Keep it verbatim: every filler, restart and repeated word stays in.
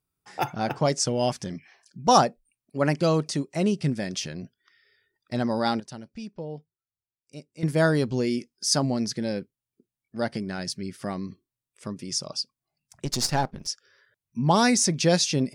uh, quite so often. But when I go to any convention and I'm around a ton of people, I- invariably someone's going to recognize me from, from Vsauce. It just happens. My suggestion